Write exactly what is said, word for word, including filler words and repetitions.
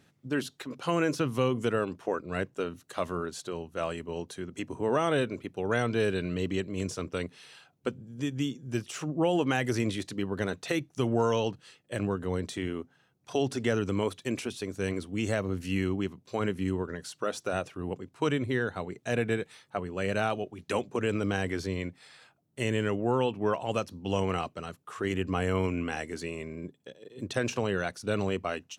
There's components of Vogue that are important, right? The cover is still valuable to the people who are on it and people around it, and maybe it means something. But the the, the tr- role of magazines used to be we're going to take the world and we're going to pull together the most interesting things. We have a view. We have a point of view. We're going to express that through what we put in here, how we edit it, how we lay it out, what we don't put in the magazine. And in a world where all that's blown up, and I've created my own magazine intentionally or accidentally by ch-